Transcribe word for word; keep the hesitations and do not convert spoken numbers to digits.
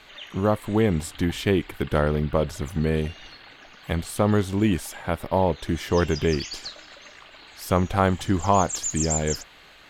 Rough winds do shake the darling buds of May, and summer's lease hath all too short a date. Sometime too hot the eye of